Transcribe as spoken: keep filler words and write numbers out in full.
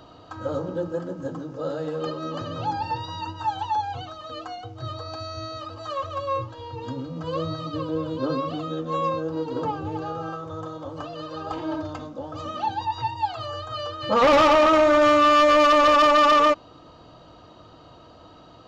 राम धन धन पायो